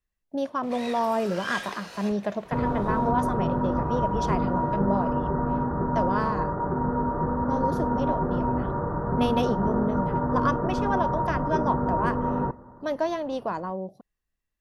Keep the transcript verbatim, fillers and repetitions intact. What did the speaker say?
มีความลงรอยหรือว่าอาจจะอาจจะมีกระทบกระทั่งกันบ้างเพราะว่าสมัยเด็กๆกับพี่กับพี่ชายทะเลาะกันบ่อยแต่ว่าเรารู้สึกไม่โดดเดี่ยวนะในในอีกมุมหนึ่งอะเราอะไม่ใช่ว่าเราต้องการเพื่อนหรอกแต่ว่ามันก็ยังดีกว่าเรา